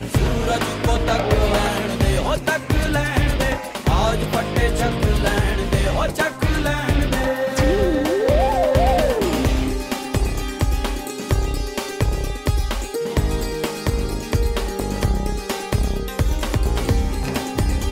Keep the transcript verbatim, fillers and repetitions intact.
सूरज को तक लैण दे हो तक लैण दे आज पट्टे चक लैण दे हो चक लैण दे